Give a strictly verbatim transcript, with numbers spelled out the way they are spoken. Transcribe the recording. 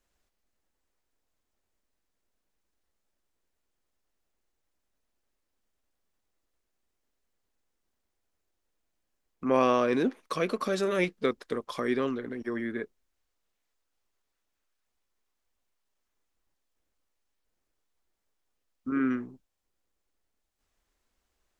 まあ、エヌエム 買いか買いじゃないってなってたら買いなんだよね、余裕で。うん。